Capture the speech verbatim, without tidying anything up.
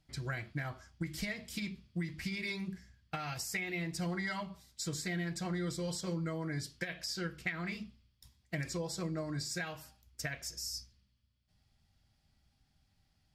to rank. Now, we can't keep repeating uh, San Antonio. So San Antonio is also known as Bexar County, and it's also known as South Texas.